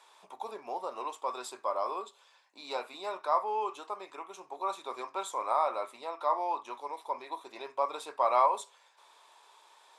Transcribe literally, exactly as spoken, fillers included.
un poco de moda, ¿no? Los padres separados. Y al fin y al cabo, yo también creo que es un poco la situación personal. Al fin y al cabo, yo conozco amigos que tienen padres separados